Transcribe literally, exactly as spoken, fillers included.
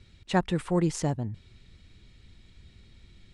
Chapter forty-seven.